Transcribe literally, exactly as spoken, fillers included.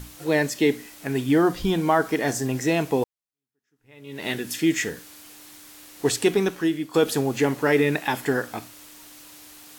landscape and the European market as an example for Trupanion and its future. We're skipping the preview clips and we'll jump right in after a